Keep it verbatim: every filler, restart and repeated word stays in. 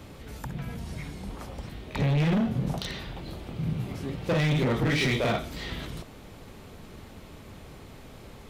Can you? Thank you, I appreciate that.